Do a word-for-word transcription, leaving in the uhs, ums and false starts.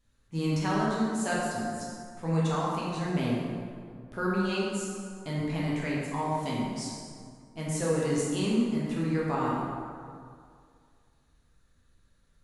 The intelligent substance from which all things are made permeates and penetrates all things, and so it is in and through your body.